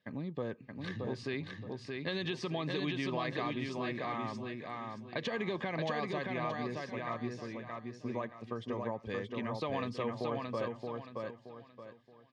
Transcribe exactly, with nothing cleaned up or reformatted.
But, but we'll see, we'll see. And then just some ones that we do like, obviously. Obviously, um, I tried to go kind of more outside the obvious. Like obviously, like obviously, we like the first overall pick, you know, so on and so forth, so on and so forth. But